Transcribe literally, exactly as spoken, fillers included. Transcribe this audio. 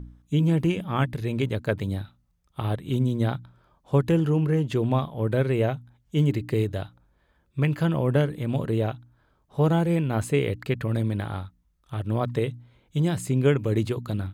ᱤᱧ ᱟᱹᱰᱤ ᱟᱸᱴ ᱨᱮᱸᱜᱮᱡ ᱟᱠᱟᱫᱤᱧᱟᱹ ᱟᱨ ᱤᱧ ᱤᱧᱟᱹᱜ ᱦᱳᱴᱮᱞ ᱨᱩᱢ ᱨᱮ ᱡᱚᱢᱟᱜ ᱚᱰᱟᱨ ᱨᱮᱭᱟᱜ ᱤᱧ ᱨᱤᱠᱟᱹᱭᱮᱫᱟ, ᱢᱮᱱᱠᱷᱟᱱ ᱚᱰᱟᱨ ᱮᱢᱚᱜ ᱨᱮᱭᱟᱜ ᱦᱚᱨᱟ ᱨᱮ ᱱᱟᱥᱮ ᱮᱴᱠᱮᱴᱚᱬᱮ ᱢᱮᱱᱟᱜᱼᱟ ᱟᱨ ᱱᱚᱶᱟᱛᱮ ᱤᱧᱟᱹᱜ ᱥᱤᱸᱜᱟᱹᱲ ᱵᱟᱹᱲᱤᱡᱚᱜ ᱠᱟᱱᱟ ᱾